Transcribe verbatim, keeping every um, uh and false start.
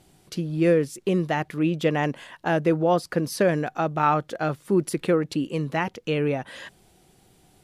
years in that region, and uh, there was concern about uh, food security in that area.